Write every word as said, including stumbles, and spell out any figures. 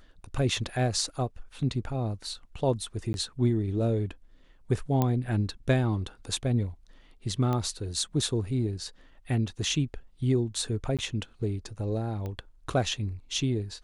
The patient ass up flinty paths plods with his weary load. With whine and bound the spaniel his master's whistle hears, and the sheep yields her patiently to the loud clashing shears.